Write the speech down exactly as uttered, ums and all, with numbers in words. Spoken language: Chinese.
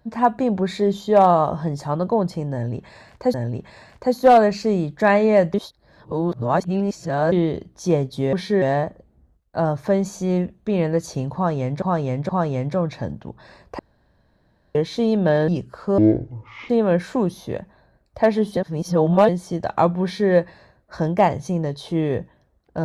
他并不是需要很强的共情能力，他能力，他需要的是以专业的去解决，是呃分析病人的情况严重、严重、严重程度。它也是一门理科，是一门数学，它是学分析的，而不是很感性的去。